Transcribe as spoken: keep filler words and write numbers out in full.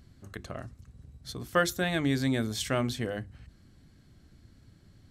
guitar. So the first thing I'm using is the strums here.